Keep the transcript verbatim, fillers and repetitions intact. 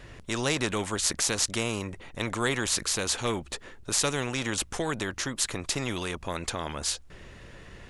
Elated over success gained and greater success hoped, the Southern leaders poured their troops continually upon Thomas.